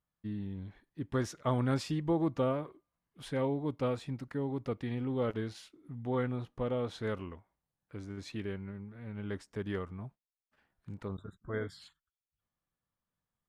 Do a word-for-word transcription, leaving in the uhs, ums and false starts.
Y, y pues aún así Bogotá, o sea, Bogotá, siento que Bogotá tiene lugares buenos para hacerlo, es decir, en, en- en el exterior, ¿no? Entonces, pues,